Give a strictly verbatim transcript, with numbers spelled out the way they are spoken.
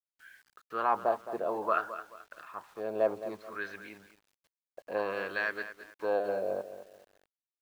كنت بلعب بقى كتير قوي بقى. حرفيا لعبة نيد فور سبيد، آه لعبة، آه